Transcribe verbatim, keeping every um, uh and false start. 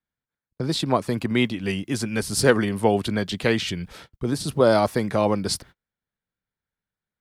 Now, this you might think immediately isn't necessarily involved in education, but this is where I think our understanding